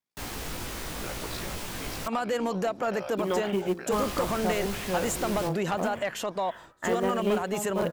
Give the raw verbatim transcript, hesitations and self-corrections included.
আমাদের মধ্যে আপনারা দেখতে পাচ্ছেন চতুর্থ খণ্ডের হাদিস নাম্বার দুই হাজার একশত চুয়ান্ন নম্বর হাদিসের মধ্যে